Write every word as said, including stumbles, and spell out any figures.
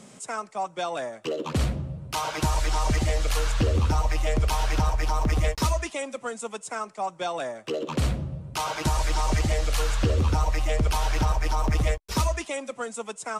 town called Bel Air. How I became the prince of a town called Bel Air. How I became the prince of a town.